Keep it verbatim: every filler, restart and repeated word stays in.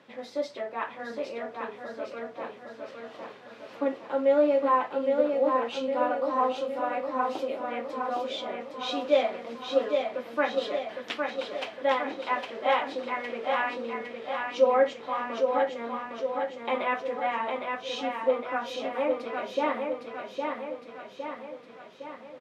Her sister got her the airplane for her birthday. When Amelia got Amelia older, she got a call to fly across the Atlantic Ocean. She did, and she did. The friendship, the friendship. Then after that, she married a guy named George Palmer Putnam. And after that, and after she flew across the Atlantic again.